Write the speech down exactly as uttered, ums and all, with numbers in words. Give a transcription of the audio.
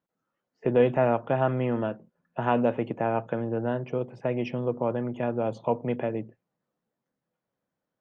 صدای ترقه هم می اومد و هر دفعه که ترقه می زدن چرت سگشون رو پاره می کرد و از خواب می پرید.